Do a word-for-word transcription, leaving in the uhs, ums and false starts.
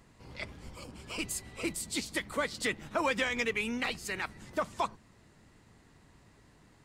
It's, it's just a question of whether I'm gonna be nice enough to fuck